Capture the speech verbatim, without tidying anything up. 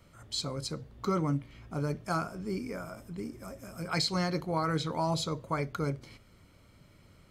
So it's a good one. Uh, the uh, the, uh, the uh, Icelandic waters are also quite good.